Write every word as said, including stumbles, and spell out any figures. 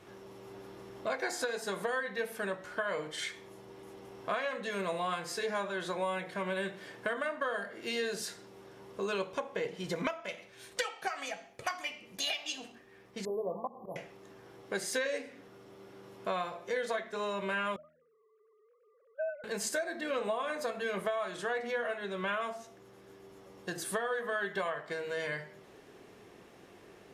Like I said, it's a very different approach. I am doing a line. See how there's a line coming in? Remember, he is a little puppet. He's a muppet. Don't call me a puppet, damn you! He's a little muppet. But see, uh, here's like the little mouth. Instead of doing lines, I'm doing values right here under the mouth. It's very, very dark in there.